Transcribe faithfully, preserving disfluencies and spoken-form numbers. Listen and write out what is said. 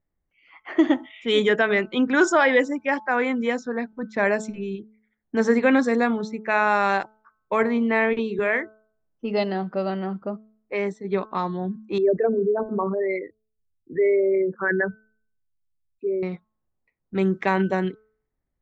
Sí, yo también. Incluso hay veces que hasta hoy en día suelo escuchar así, no sé si conoces la música Ordinary Girl, Sí, conozco, conozco. ese yo amo. Y otra música más de, de Hannah que me encantan.